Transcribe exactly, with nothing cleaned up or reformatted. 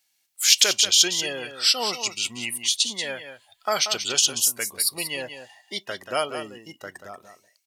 W Szczebrzeszynie chrząszcz brzmi w trzcinie, a Szczebrzeszyn z tego słynie i tak dalej, i tak dalej.